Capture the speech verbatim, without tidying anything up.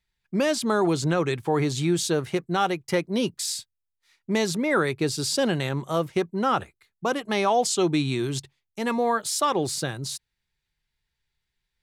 Mesmer was noted for his use of hypnotic techniques. Mesmeric is a synonym of hypnotic, but it may also be used in a more subtle sense